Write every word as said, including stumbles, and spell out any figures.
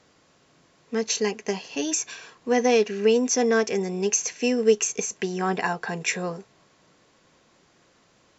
Much like the haze, whether it rains or not in the next few weeks is beyond our control.